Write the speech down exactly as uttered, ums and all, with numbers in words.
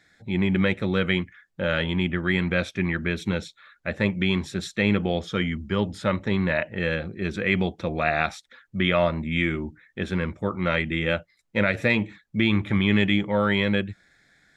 You need to make a living. Uh, you need to reinvest in your business. I think being sustainable, so you build something that uh, is able to last beyond you, is an important idea. And I think being community oriented,